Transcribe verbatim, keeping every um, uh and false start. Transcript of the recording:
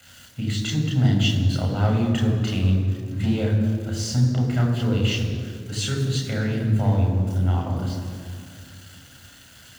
These two dimensions allow you to obtain, via a simple calculation, the surface area and volume of the Nautilus.